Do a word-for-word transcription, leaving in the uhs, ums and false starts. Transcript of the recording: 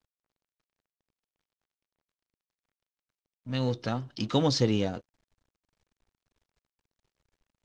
Me gusta. ¿Y cómo sería?